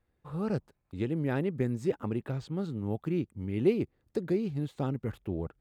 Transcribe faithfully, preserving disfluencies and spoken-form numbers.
حٲرتھ ییٚلہ میانہِ بیٚنٛزِ امریکہس منٛز نوکری میلییہِ تہٕ گٔیۍ ہندوستان پٮ۪ٹھٕ تور۔